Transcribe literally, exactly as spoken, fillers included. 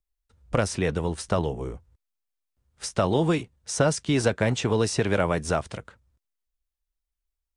Проследовал в столовую. В столовой Саския заканчивала сервировать завтрак.